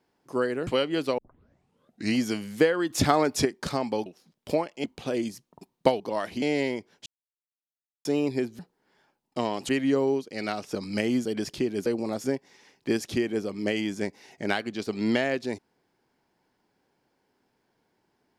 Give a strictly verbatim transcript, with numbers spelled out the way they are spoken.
grader, twelve years old. He's a very talented combo point and plays both guard. He ain't seen his um, videos, and I was amazed. This kid is, when I say this kid is amazing, and I could just imagine